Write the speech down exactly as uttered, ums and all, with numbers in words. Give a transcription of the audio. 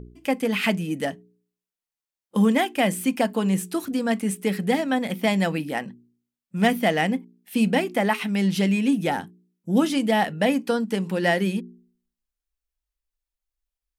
سكة الحديد. هناك سكك استخدمت استخداماً ثانوياً، مثلاً في بيت لحم الجليلية وجد بيت تمبولاري